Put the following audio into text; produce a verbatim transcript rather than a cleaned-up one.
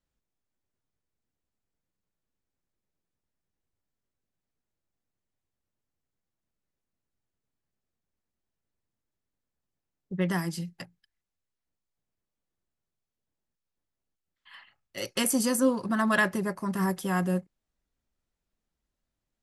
Verdade. É, Esses dias o meu namorado teve a conta hackeada